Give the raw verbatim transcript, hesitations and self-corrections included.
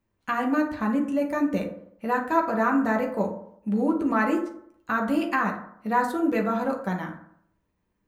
ᱟᱭᱢᱟ ᱛᱷᱟᱹᱱᱤᱛ ᱞᱮᱠᱟᱱᱛᱮ ᱨᱟᱠᱟᱵ ᱨᱟᱱ ᱫᱟᱨᱮ ᱠᱚ ᱵᱷᱩᱛ ᱢᱟᱹᱨᱤᱪ, ᱟᱫᱷᱮ ᱟᱨ ᱨᱟᱹᱥᱩᱱ ᱵᱮᱣᱦᱟᱨᱚᱜ ᱠᱟᱱᱟ ᱾